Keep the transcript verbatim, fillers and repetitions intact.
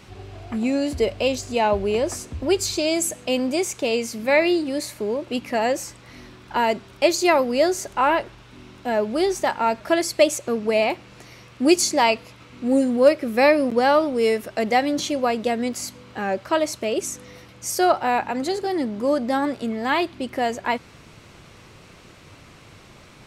use the H D R wheels, which is in this case very useful because uh, H D R wheels are uh, wheels that are color space aware, which like would work very well with a DaVinci Wide Gamut uh, color space. So uh, I'm just going to go down in light because I